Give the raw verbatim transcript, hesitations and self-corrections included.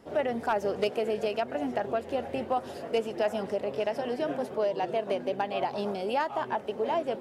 Pero en caso de que se llegue a presentar cualquier tipo de situación que requiera solución, pues poderla atender de manera inmediata, articulada y se